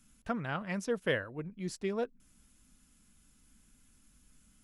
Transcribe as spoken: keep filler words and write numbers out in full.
Come now, answer fair. Wouldn't you steal it?